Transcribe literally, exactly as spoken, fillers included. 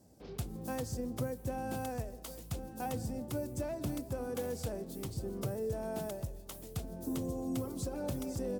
I sympathize, I sympathize with all the side chicks in my life. Ooh, I'm sorry, say